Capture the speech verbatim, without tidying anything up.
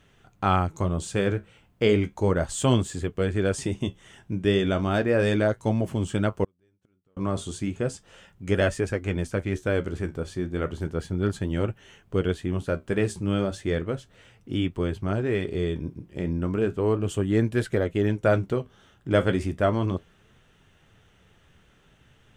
a conocer el corazón, si se puede decir así, de la madre Adela, cómo funciona por dentro en torno a sus hijas, gracias a que en esta fiesta de presentación de la presentación del Señor, pues recibimos a tres nuevas siervas. Y pues madre, en, en nombre de todos los oyentes que la quieren tanto, la felicitamos.